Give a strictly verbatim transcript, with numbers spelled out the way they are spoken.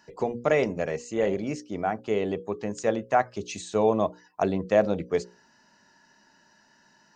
comprendere sia i rischi ma anche le potenzialità che ci sono all'interno di questo